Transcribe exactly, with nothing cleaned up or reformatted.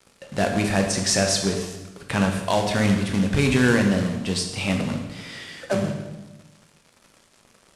that we've had success with kind of altering between the pager and then just handling. Okay.